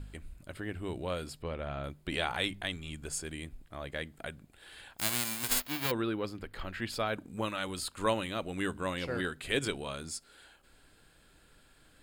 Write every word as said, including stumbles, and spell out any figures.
I forget who it was, but uh, but yeah, I, I need the city. Like I, I, I mean, Muskego really wasn't the countryside when I was growing up. When we were growing sure. up, when we were kids, it was.